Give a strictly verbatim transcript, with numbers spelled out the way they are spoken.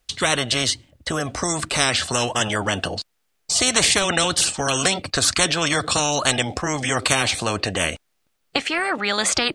strategies to improve cash flow on your rentals. See the show notes for a link to schedule your call and improve your cash flow today. If you're a real estate